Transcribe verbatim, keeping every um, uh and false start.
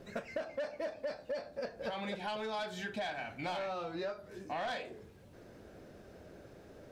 How many how many lives does your cat have? Nine. Uh, yep. All right.